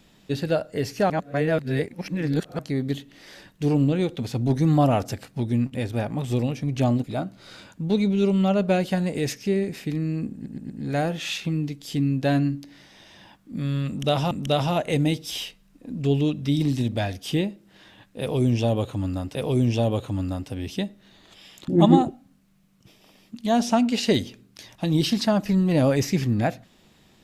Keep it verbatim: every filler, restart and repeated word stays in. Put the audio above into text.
Mesela eski aylarda gibi bir durumları yoktu. Mesela bugün var artık. Bugün ezber yapmak zorunlu çünkü canlı plan. Bu gibi durumlarda belki hani eski filmler şimdikinden daha daha emek dolu değildir belki. E, oyuncular bakımından. E, oyuncular bakımından tabii ki. Hı hı. Ama yani sanki şey hani Yeşilçam filmleri, o eski filmler